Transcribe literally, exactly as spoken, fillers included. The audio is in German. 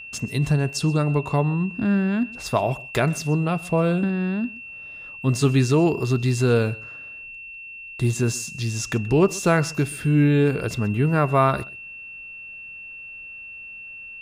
einen Internetzugang bekommen. Mhm. Das war auch ganz wundervoll. Mhm. Und sowieso so diese, dieses, dieses Geburtstagsgefühl, als man jünger war.